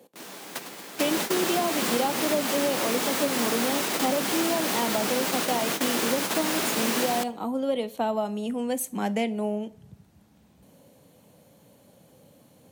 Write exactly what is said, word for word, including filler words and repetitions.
ޕްރިންޓް މީޑިއާގެ ގިރާކުރަންޖެހޭ އޮޅިތަކެއް ހުރުމުން ކަރަކީއަށް އައި ބަދަލުކަކާ އެކީ އިލެކްޓްރޯނިކްސް މީޑިއާއަށް އަހުލުވެރި ވެފައިވާ މީހުންވެސް މަދެއް ނޫން